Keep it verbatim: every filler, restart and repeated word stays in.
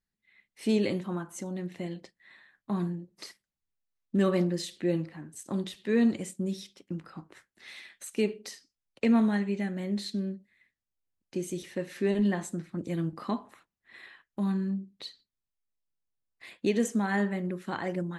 viel Information im Feld und nur wenn du es spüren kannst. Und spüren ist nicht im Kopf. Es gibt immer mal wieder Menschen, die sich verführen lassen von ihrem Kopf und jedes Mal, wenn du verallgemeinerst